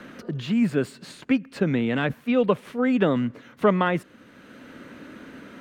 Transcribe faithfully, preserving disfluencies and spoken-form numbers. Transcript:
Jesus speak to me, and I feel the freedom from my